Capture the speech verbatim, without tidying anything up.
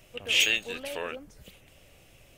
I'm shaded for it.